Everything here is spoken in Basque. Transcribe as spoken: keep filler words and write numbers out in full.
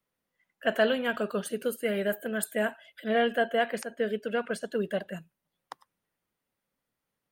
Kataluniako konstituzioa idazten hastea Generalitateak estatu-egitura prestatu bitartean.